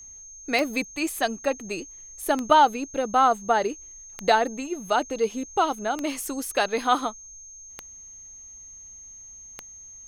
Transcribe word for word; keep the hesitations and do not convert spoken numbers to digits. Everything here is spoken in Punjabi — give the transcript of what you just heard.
ਮੈਂ ਵਿੱਤੀ ਸੰਕਟ ਦੇ ਸੰਭਾਵੀ ਪ੍ਰਭਾਵ ਬਾਰੇ ਡਰ ਦੀ ਵੱਧ ਰਹੀ ਭਾਵਨਾ ਮਹਿਸੂਸ ਕਰ ਰਿਹਾ ਹਾਂ।